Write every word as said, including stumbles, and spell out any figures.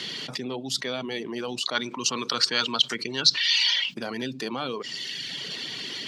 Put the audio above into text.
haciendo búsqueda me, me he ido a buscar incluso en otras ciudades más pequeñas, y también el tema